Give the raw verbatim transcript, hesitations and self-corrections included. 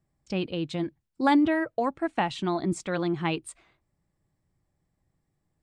Estate agent, lender, or professional in Sterling Heights.